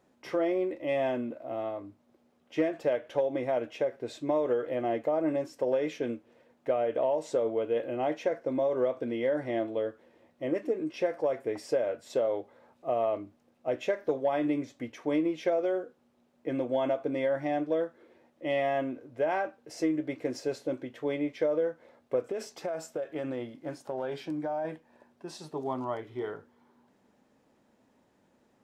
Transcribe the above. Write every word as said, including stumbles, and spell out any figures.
Trane and um, Gentech told me how to check this motor, and I got an installation guide also with it, and I checked the motor up in the air handler, and it didn't check like they said. So um, I checked the windings between each other in the one up in the air handler, and that seemed to be consistent between each other. But this test that in the installation guide, this is the one right here.